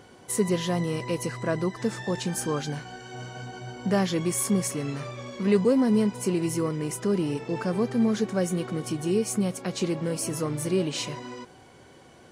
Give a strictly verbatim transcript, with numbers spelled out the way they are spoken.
Содержание этих продуктов очень сложно. Даже бессмысленно. В любой момент телевизионной истории у кого-то может возникнуть идея снять очередной сезон зрелища,